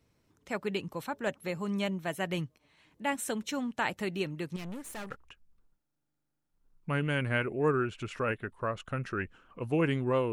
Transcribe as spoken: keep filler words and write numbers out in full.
theo quy định của pháp luật về hôn nhân và gia đình, đang sống chung tại thời điểm được nhà nước giao. My men had orders to strike across country, avoiding roads.